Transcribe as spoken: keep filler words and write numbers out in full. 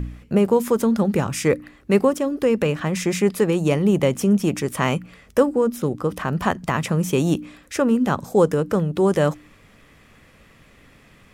美国副总统表示，美国将对北韩实施最为严厉的经济制裁。德国阻隔谈判达成协议，社民党获得更多的